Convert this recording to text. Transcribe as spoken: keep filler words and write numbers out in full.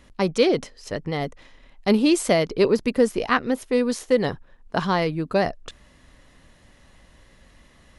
"I did," said Ned, "and he said it was because the atmosphere was thinner the higher you get."